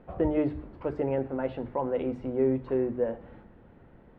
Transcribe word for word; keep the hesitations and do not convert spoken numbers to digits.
often used for sending information from the E C U to the